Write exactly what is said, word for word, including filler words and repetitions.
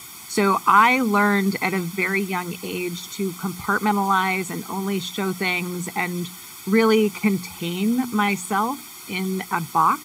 So I learned at a very young age to compartmentalize and only show things and really contain myself in a box.